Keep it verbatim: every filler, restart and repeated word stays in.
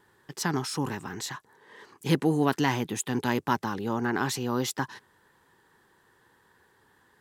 et sano surevansa. He puhuvat lähetystön tai pataljoonan asioista.